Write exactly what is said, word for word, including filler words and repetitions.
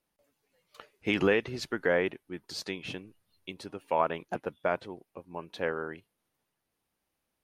He led his brigade with distinction into the fighting at the Battle of Monterrey.